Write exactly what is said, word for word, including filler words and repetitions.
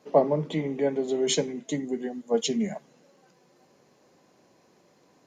Pamunkey Indian Reservation in King William, Virginia.